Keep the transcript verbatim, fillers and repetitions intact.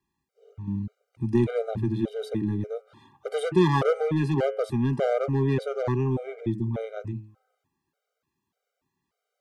देख फिर तुझे सही लगेगा। तो तुझे हॉरर मूवी ऐसे बहुत पसंद है, तो हॉरर मूवी ऐसा तो हॉरर मूवी भेज दूंगा।